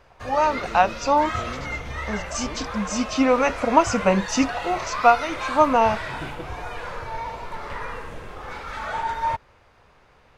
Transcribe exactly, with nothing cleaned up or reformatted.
Ouais, mais attends, dix ki- dix kilomètres pour moi c'est pas une petite course, pareil, tu vois, ma,